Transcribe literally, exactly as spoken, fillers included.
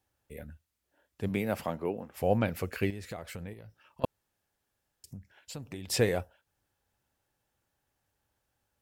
Det mener Frank Aaen, formand for Kritiske Aktionærer, og som deltager